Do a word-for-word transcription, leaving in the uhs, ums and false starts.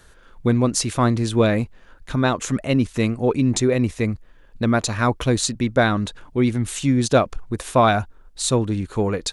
when once he find his way, come out from anything or into anything, no matter how close it be bound, or even fused up with fire, solder you call it.